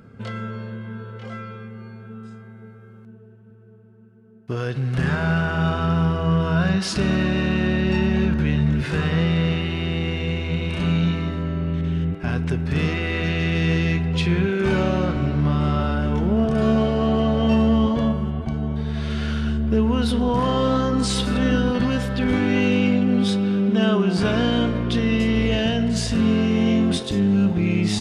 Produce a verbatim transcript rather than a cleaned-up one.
But now I stare in vain at the picture on my wall that was once filled with dreams, now is empty and seems to be